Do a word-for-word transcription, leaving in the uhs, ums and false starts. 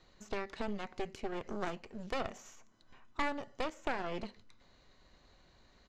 they're connected to it like this. On this side,